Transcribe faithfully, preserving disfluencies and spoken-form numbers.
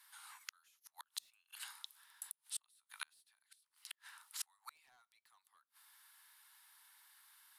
verse fourteen. So let's look at this text. For we have become part.